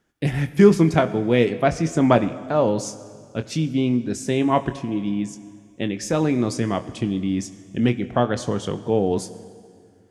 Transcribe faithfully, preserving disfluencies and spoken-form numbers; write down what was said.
And I feel some type of way if I see somebody else achieving the same opportunities and excelling in those same opportunities and making progress towards their goals.